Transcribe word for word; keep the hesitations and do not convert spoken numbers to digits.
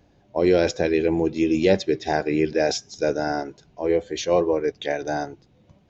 آیا از طریق مدیریت به تغییر دست زدند؟ آیا فشار وارد کردند؟